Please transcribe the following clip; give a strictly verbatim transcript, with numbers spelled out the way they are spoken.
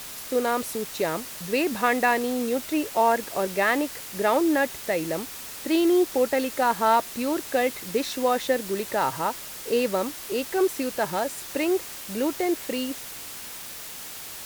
वस्तूनां सूच्यां द्वे भाण्डानि न्यूट्रिओर्ग् आर्गानिक् ग्रौण्ड्नट् तैलम्, त्रीणि पोटलिकाः प्यूर्कल्ट् डिश्वाशर् गुलिकाः एवं एकं स्यूतः स्प्रिङ्ग् ग्लूटेन् फ्री